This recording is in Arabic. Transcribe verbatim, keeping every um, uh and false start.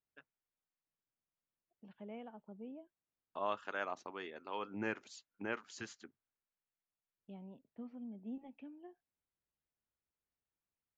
الخلايا العصبية. اه الخلايا العصبيه اللي هو النيرفز نيرف سيستم. يعني توصل مدينة كاملة؟